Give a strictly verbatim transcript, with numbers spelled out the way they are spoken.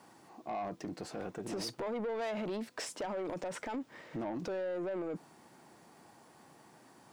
A týmto sa ja tak... Cez pohybové hry k vzťahovým otázkam. No. To je zaujímavé.